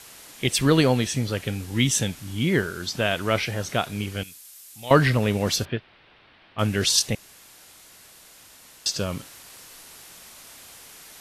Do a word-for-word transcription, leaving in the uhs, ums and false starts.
it's really only seems like in recent years that Russia has gotten even marginally more sophisticated understand system